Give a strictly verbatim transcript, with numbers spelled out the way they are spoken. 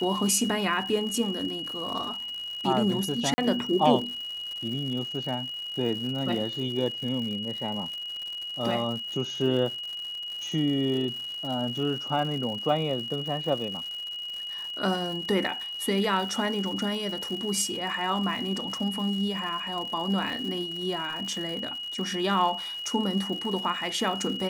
国和西班牙边境的那个比利牛斯山的徒步。哦，比利牛斯山，对，那也是一个挺有名的山嘛。呃，就是去，嗯、呃，就是穿那种专业的登山设备嘛。嗯，对的，所以要穿那种专业的徒步鞋，还要买那种冲锋衣啊，还有保暖内衣啊之类的。就是要出门徒步的话，还是要准备